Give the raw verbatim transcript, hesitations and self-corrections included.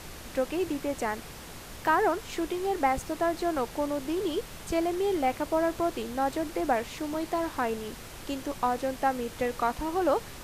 পুত্রকেই দিতে চান, কারণ শুটিংয়ের ব্যস্ততার জন্য কোনো দিনই ছেলেমেয়ের লেখাপড়ার প্রতি নজর দেবার সময় তার হয়নি। কিন্তু অজন্তা মিত্রের কথা হলো